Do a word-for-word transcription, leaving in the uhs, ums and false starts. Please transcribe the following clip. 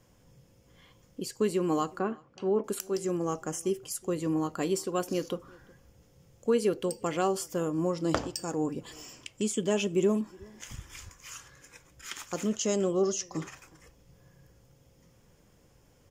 из козьего молока, творог из козьего молока, сливки из козьего молока. Если у вас нету козьего, то, пожалуйста, можно и коровье. И сюда же берем одну чайную ложечку